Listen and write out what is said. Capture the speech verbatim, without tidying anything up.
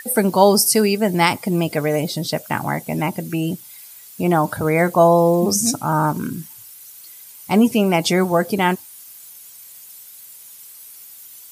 different goals too. Even that could make a relationship not work. And that could be, you know, career goals, mm-hmm. um, anything that you're working on.